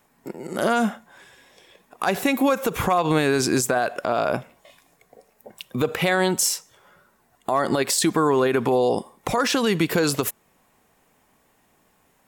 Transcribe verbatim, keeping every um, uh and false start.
Uh, I think what the problem is is that uh, the parents aren't like super relatable, partially because the